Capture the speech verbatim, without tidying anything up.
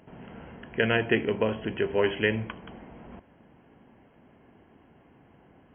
Can I take a bus to Jervois Lane?